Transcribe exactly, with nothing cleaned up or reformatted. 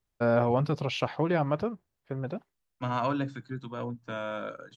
آه هو انت ترشحه لي عامة الفيلم ده؟ ما هقول لك فكرته بقى وانت